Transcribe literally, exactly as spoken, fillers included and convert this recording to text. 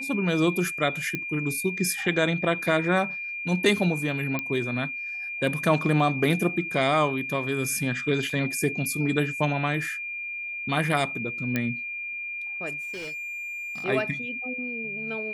sobre meus outros pratos típicos do sul, que se chegarem para cá já não tem como vir a mesma coisa, né? Até porque é um clima bem tropical e talvez assim as coisas tenham que ser consumidas de forma mais, mais rápida também. Pode ser. Eu Aí, aqui não, não,